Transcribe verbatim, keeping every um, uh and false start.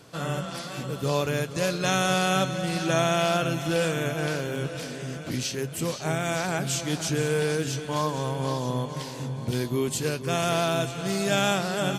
داره دلم میلرزه پیش تو عشق چشمام بگو چقدر میارزه